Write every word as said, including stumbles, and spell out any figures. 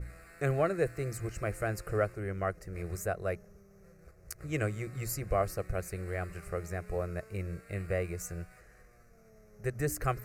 And one of the things which my friends correctly remarked to me was that, like, you know, you, you see Barca pressing Real Madrid, for example, in the, in in Vegas, and the discomfort